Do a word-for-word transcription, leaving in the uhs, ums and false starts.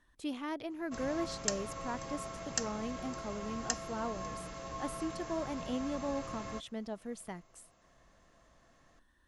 She had in her girlish days practiced the drawing and coloring of flowers, a suitable and amiable accomplishment of her sex.